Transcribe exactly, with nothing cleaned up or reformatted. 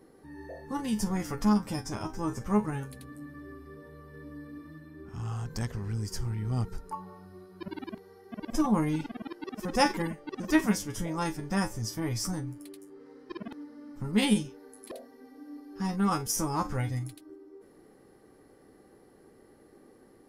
We'll need to wait for Tomcat to upload the program. Ah, uh, Decker really tore you up. Don't worry. For Decker, the difference between life and death is very slim. For me, I know I'm still operating.